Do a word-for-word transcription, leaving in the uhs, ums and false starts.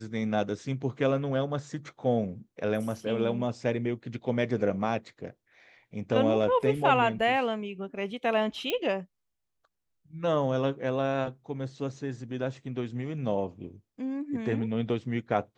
nem nada assim, porque ela não é uma sitcom, ela é uma, ela é Sim. uma série meio que de comédia dramática. Eu Então nunca ela ouvi tem falar dela, momentos. amigo. Acredita? Ela é antiga? Não, ela, ela começou a ser exibida acho que em dois mil e nove e Uhum. terminou em dois mil e quatorze.